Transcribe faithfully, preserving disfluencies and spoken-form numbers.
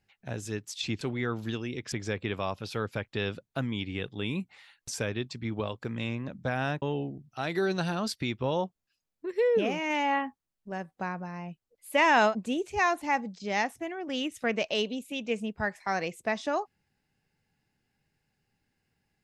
as its chief. So we are really executive officer effective immediately. Excited to be welcoming back oh, Iger in the house, people. Woohoo! Yeah. Love Bye-Bye. So details have just been released for the A B C Disney Parks Holiday Special.